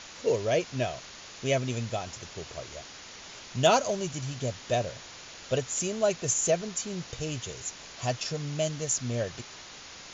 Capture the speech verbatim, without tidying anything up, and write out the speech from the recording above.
Cool, right? No, we haven't even gotten to the cool part yet. Not only did he get better, but it seemed like the seventeen pages had tremendous merit.